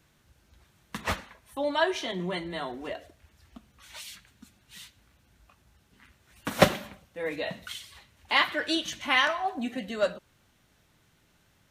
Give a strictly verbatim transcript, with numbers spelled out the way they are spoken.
Full motion windmill whip. Very good. After each paddle, you could do a